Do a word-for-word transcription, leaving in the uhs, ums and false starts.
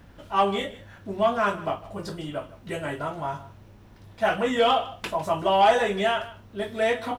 เอางี้มึงว่างานแบบควรจะมีแบบยังไงบ้างวะแขกไม่เยอะสองสามร้อยอะไรเงี้ยเล็กๆครับ